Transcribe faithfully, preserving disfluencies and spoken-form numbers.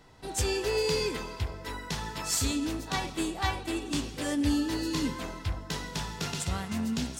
心爱的爱的一个你，转一